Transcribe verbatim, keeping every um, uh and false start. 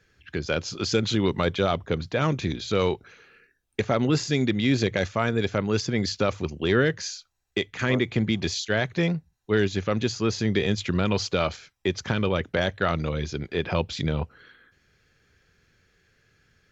because that's essentially what my job comes down to. So if I'm listening to music, I find that if I'm listening to stuff with lyrics, it kind of can be distracting. Whereas if I'm just listening to instrumental stuff, it's kind of like background noise, and it helps, you know,